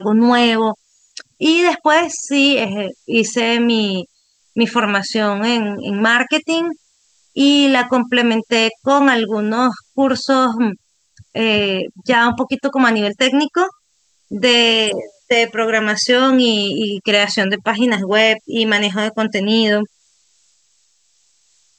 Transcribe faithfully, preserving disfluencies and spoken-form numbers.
algo nuevo. Y después sí, eh, hice mi, mi formación en, en marketing y la complementé con algunos cursos mm, eh, ya un poquito como a nivel técnico de, de programación y, y creación de páginas web y manejo de contenido.